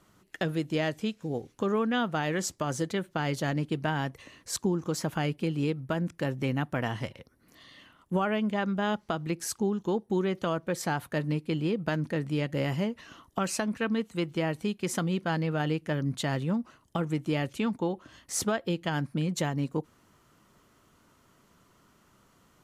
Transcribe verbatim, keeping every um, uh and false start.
विद्यार्थी को corona virus positive पाए जाने के बाद स्कूल को सफाई के लिए बंद कर देना पड़ा है। वारंगम्बा पब्लिक स्कूल को पूरे तौर पर साफ करने के लिए बंद कर दिया गया है और संक्रमित विद्यार्थी के समीप आने वाले कर्मचारियों और विद्यार्थियों को स्व एकांत में जाने को